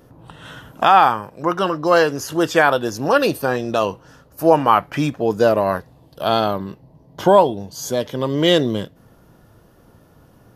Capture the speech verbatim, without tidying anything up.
Ah, we're going to go ahead and switch out of this money thing, though, for my people that are um, pro-Second Amendment.